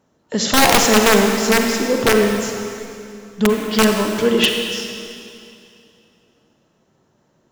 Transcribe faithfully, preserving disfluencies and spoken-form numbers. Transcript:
As far as I know, some Singaporeans don't care about traditions.